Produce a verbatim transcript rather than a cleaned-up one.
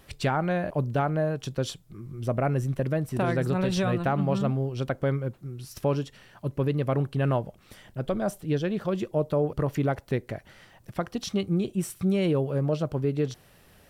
chciane, oddane, czy też zabrane z interwencji tak, egzotycznej. Tam mhm. można mu, że tak powiem, stworzyć odpowiednie warunki na nowo. Natomiast jeżeli chodzi o tą profilaktykę, faktycznie nie istnieją, można powiedzieć,